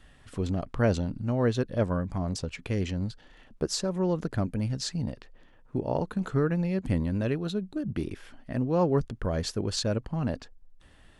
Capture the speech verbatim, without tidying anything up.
was not present, nor is it ever upon such occasions, but several of the company had seen it, who all concurred in the opinion that it was a good beef, and well worth the price that was set upon it.